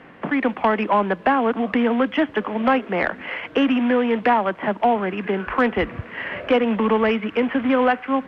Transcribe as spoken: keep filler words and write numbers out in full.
Freedom Party on the ballot will be a logistical nightmare. eighty million ballots have already been printed. Getting Buthelezi into the electoral